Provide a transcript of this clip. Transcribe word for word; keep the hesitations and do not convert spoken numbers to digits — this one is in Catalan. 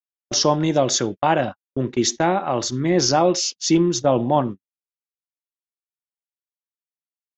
el somni del seu pare: conquistar els més alts cims del món.